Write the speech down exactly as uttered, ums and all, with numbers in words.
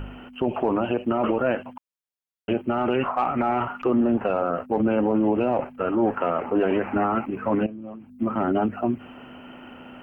ส่งผลให้เฮ็ดนาบ่ได้เฮ็ดนาเลยปะนาต้นนึงก็บ่แม่บ่อยู่แล้วแต่ลูกก็บ่อยากเฮ็ดนาที่เข้าในเมืองมาหางานทำ